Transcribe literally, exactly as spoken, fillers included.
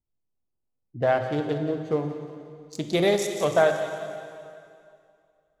Ya, sí, es mucho. Si quieres, o sea